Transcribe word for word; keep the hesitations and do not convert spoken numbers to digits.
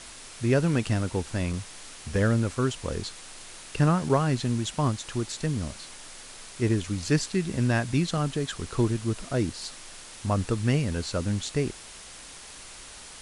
The other mechanical thing, there in the first place, cannot rise in response to its stimulus. It is resisted in that these objects were coated with ice, month of May in a southern state.